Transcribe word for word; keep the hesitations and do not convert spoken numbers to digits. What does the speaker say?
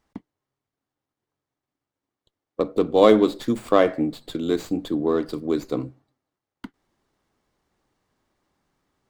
But the boy was too frightened to listen to words of wisdom.